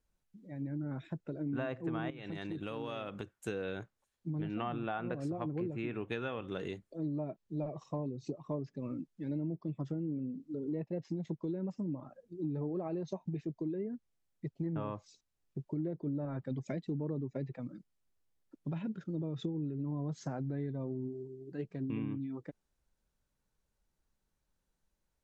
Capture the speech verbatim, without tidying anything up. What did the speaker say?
يعني انا حتى الان لا، من اول ما اجتماعيا دخلت يعني اللي هو الكليه. بت ما من انا النوع اللي فاهمك، عندك اه لا صحاب انا بقول لك، كتير وكده ولا ايه؟ لا لا خالص، لا خالص كمان. يعني انا ممكن حرفيا من ليا ثلاث سنين في الكليه مثلا، مع اللي بقول عليه صاحبي في الكليه اتنين اه. بس، في الكليه كلها كدفعتي وبره دفعتي كمان. ما بحبش انا بقى شغل ان هو اوسع الدايره وده امم. يكلمني وكده.